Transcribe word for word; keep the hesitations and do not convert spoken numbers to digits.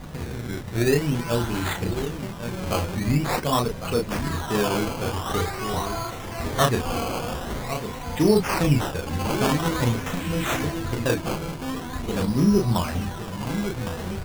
Then the elderly kids, but these scarlet cloaks still open crystal. Other George Flintstone comes from the most in a mood of mind